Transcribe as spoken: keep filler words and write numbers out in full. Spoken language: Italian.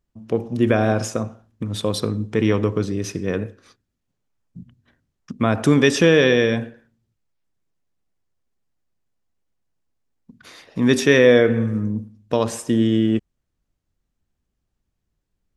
un po' diversa, non so se il periodo così si vede. Ma tu invece, invece mh, posti